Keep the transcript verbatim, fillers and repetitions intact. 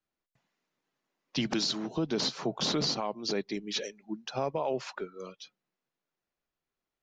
Die Besuche des Fuchses haben seitdem ich einen Hund habe aufgehört.